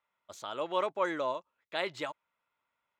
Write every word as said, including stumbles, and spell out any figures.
मसालो बरो पडलो काय जेवण